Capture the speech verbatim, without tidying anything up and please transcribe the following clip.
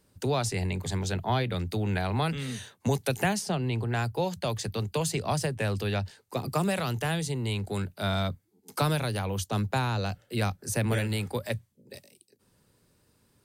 tuo siihen niin kuin semmoisen aidon tunnelman. Mm. Mutta tässä on niin kuin nämä kohtaukset on tosi aseteltu ja ka- kamera on täysin niin kuin äh, kamerajalustan päällä ja semmoinen mm. niin kuin, että